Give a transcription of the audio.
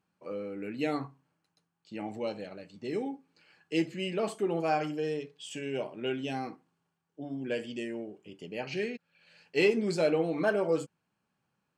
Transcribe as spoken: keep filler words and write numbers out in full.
euh, le lien qui envoie vers la vidéo. Et puis, lorsque l'on va arriver sur le lien où la vidéo est hébergée, et nous allons malheureusement